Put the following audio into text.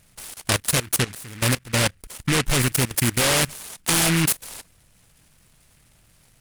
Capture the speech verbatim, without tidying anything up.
uh, take it for the minute, but uh, no positivity there. And